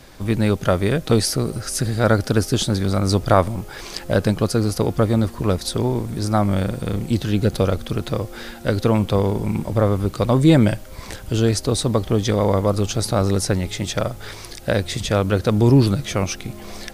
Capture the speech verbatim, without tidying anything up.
w jednej oprawie. To jest cechy charakterystyczne związane z oprawą. Ten klocek został oprawiony w Królewcu. Znamy irrigatora, który to, którą to oprawę wykonał. Wiemy, że jest to osoba, która działała bardzo często na zlecenie księcia, księcia Albrechta, bo różne książki